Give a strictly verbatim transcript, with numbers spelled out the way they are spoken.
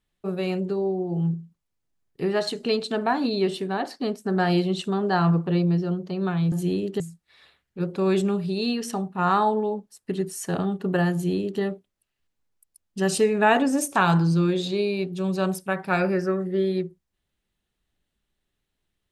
Tô vendo. Eu já tive cliente na Bahia, eu tive vários clientes na Bahia, a gente mandava para ir, mas eu não tenho mais. E eu tô hoje no Rio, São Paulo, Espírito Santo, Brasília. Já estive em vários estados. Hoje, de uns anos para cá, eu resolvi